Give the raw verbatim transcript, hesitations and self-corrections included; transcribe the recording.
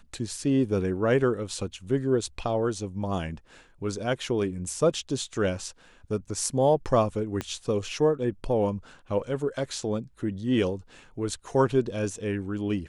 to see that a writer of such vigorous powers of mind was actually in such distress that the small profit which so short a poem, however excellent, could yield, was courted as a relief.